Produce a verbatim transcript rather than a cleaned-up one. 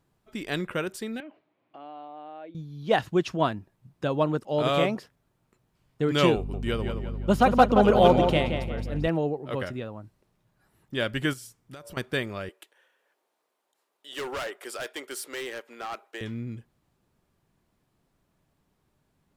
The end credit scene now? Uh, yes. Which one? The one with all the uh, Kangs? There were no, two. No, the other one. one. Let's talk Let's about the one with all the Kangs first, and then we'll, we'll okay. go to the other one. Yeah, because that's my thing. Like, you're right, because I think this may have not been